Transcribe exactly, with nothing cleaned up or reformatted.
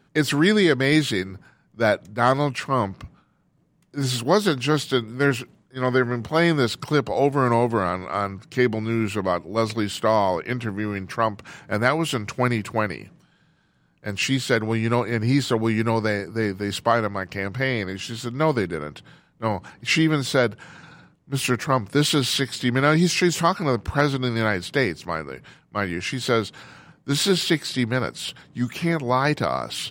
it's really amazing that Donald Trump, this wasn't just a, there's, you know, they've been playing this clip over and over on, on cable news about Leslie Stahl interviewing Trump, and that was in twenty twenty. And she said, well, you know, and he said, well, you know, they, they, they spied on my campaign. And she said, no, they didn't. No. She even said, Mister Trump, this is sixty Minutes. He's, she's talking to the President of the United States, mind you. Mind you. She says, this is sixty Minutes. You can't lie to us.